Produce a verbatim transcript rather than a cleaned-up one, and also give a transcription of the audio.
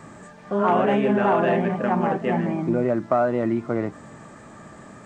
ahora y en la hora de nuestra muerte. Amén. Gloria al Padre, al Hijo y al Espíritu.